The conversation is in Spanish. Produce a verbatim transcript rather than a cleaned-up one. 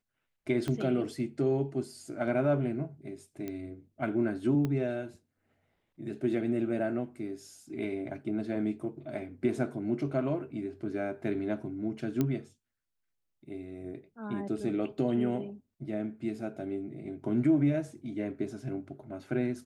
que es un Sí, calorcito pues agradable, ¿no? Este, algunas lluvias, y después ya viene el verano, que es eh, aquí en la Ciudad de México, eh, empieza con mucho calor y después ya termina con muchas lluvias. Eh, y ay, entonces el qué otoño chévere. ya empieza también eh, con lluvias y ya empieza a ser un poco más fresco.